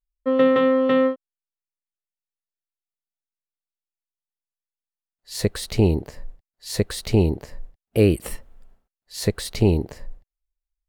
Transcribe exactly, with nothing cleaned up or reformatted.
sixteenth, sixteenth, eighth, sixteenth.